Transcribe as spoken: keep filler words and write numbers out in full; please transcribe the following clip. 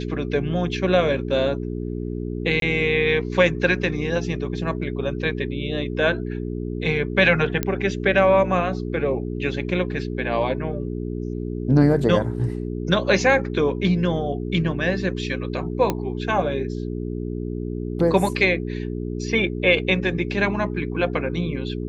disfruté mucho, la verdad. Eh, fue entretenida, siento que es una película entretenida y tal, eh, pero no sé por qué esperaba más, pero yo sé que lo que esperaba no, No iba a no, llegar. no, exacto, y no, y no me decepcionó tampoco, ¿sabes? Como Pues que sí, eh, entendí que era una película para niños,